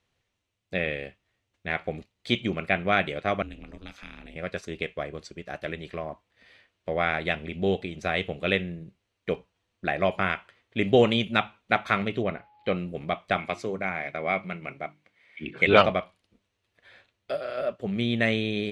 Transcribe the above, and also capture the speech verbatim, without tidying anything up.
เออนะครับผมคิดอยู่เหมือนกันว่าเดี๋ยวถ้าวันหนึ่งมันลดราคาอะไรเงี้ยก็จะซื้อเก็บไว้บนสวิตช์อาจจะเล่นอีกรอบเพราะว่าอย่างลิมโบกับอินไซด์ผมก็เล่นจบหลายรอบมากลิมโบนี่นับนับครั้งไม่ถ้วนอ่ะจนผมแบบจำพัซโซได้แต่ว่ามันเหมือนแบบเห็นแล้วก็แบบเออผมมีใน